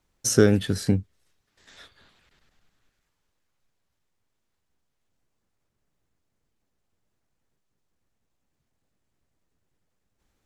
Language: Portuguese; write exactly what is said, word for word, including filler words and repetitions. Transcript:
Interessante, assim.